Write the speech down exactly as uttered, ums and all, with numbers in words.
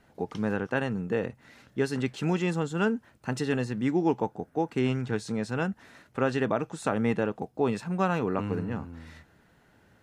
금메달을 따냈는데 이어서 이제 김우진 선수는 단체전에서 미국을 꺾었고 개인 결승에서는 브라질의 마르쿠스 알메이다를 꺾고 이제 삼 관왕에 올랐거든요. 음.